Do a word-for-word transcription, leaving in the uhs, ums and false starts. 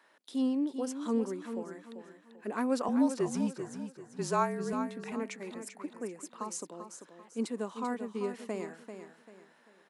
Keen was hungry for it, and I was almost as eager, desiring to penetrate as quickly as possible into the heart of the affair.